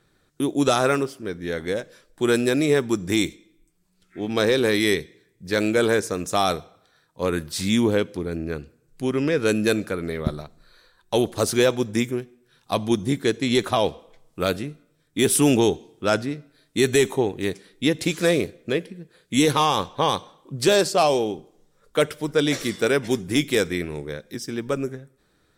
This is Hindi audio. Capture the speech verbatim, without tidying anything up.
उदाहरण उसमें दिया गया, पुरंजनी है बुद्धि, वो महल है, ये जंगल है संसार, और जीव है पुरंजन, पुर में रंजन करने वाला। अब वो फंस गया बुद्धि में। अब बुद्धि कहती ये खाओ राजी, ये सूंघो राजी, ये देखो, ये ये ठीक नहीं है, नहीं ठीक है, ये हाँ हाँ, जैसा वो कठपुतली की तरह बुद्धि के अधीन हो गया, इसलिए बंद गया।